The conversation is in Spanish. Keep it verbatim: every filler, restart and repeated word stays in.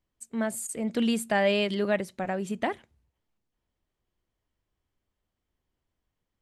más en tu lista de lugares para visitar?